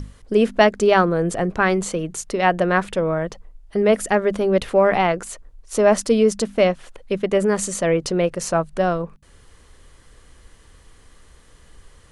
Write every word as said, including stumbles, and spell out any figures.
Leave back the almonds and pine seeds to add them afterward, and mix everything with four eggs, so as to use the fifth if it is necessary to make a soft dough.